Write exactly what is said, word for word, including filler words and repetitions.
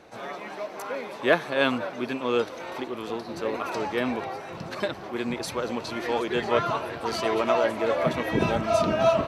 Yeah, um, we didn't know the Fleetwood result until after the game, but we didn't need to sweat as much as we thought we did. But we'll see, we went out there and get a professional football performance.